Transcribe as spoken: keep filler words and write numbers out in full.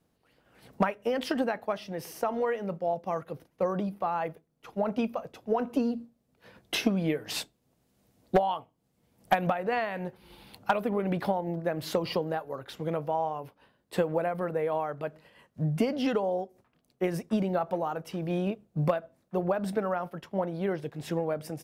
My answer to that question is somewhere in the ballpark of thirty-five, twenty-five, twenty-two years. Long. And by then, I don't think we're gonna be calling them social networks. We're gonna evolve to whatever they are. But digital is eating up a lot of T V, but the web's been around for twenty years, the consumer web, since